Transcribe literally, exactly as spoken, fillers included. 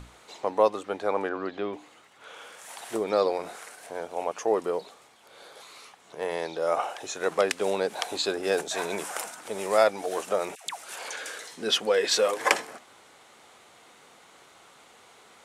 My brother's been telling me to redo do another one uh, on my Troy-Bilt, and uh, he said everybody's doing it. He said he hadn't seen any any riding boards done this way, so